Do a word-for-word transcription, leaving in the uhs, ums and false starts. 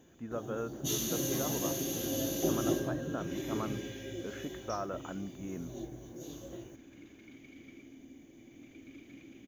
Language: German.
dieser Welt, das geht darüber. Wie kann man das verändern? Wie kann man äh, Schicksale angehen?